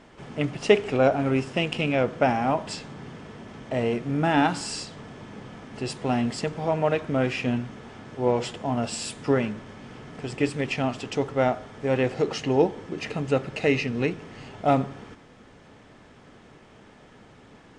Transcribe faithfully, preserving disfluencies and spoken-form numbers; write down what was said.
In particular, I'm going to be thinking about a mass displaying simple harmonic motion whilst on a spring, because it gives me a chance to talk about the idea of Hooke's law, which comes up occasionally. Um,